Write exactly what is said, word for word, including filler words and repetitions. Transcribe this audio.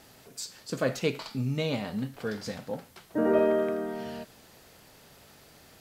So if I take Nan, for example,